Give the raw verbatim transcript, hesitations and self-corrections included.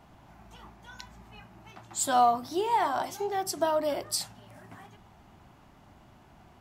So, yeah, I think that's about it.